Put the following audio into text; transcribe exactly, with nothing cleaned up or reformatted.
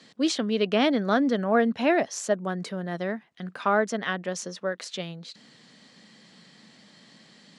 "We shall meet again in London or in Paris," said one to another, and cards and addresses were exchanged.